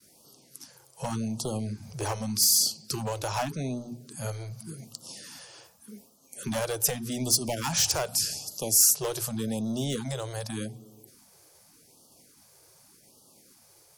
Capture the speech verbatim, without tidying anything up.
Und ähm, wir haben uns darüber unterhalten. Ähm, und er hat erzählt, wie ihn das überrascht hat, dass Leute, von denen er nie angenommen hätte,